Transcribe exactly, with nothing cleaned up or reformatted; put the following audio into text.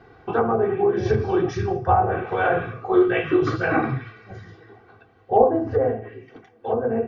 Utamane se količinu para koja, koju negdje usmeramo. Ovdje se, ovdje ne